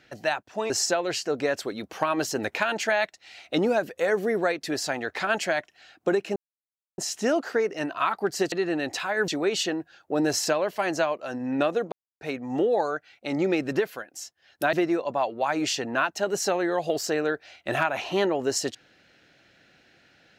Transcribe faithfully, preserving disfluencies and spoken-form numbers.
At that point, the seller still gets what you promised in the contract, and you have every right to assign your contract, but it can still create an awkward situation, an entire situation when the seller finds out another buyer paid more and you made the difference. Now, I have a video about why you should not tell the seller you're a wholesaler and how to handle this situation.